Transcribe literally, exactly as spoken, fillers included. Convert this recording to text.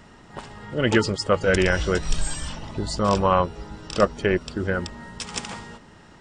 I'm gonna give some stuff to Eddie, actually. Give some uh, duct tape to him.